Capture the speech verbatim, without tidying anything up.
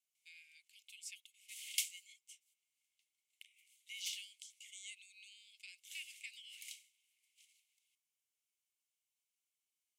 Euh, quand on s'est retrouvés dans le Zénith, les gens qui criaient nos noms, enfin très rock'n'roll.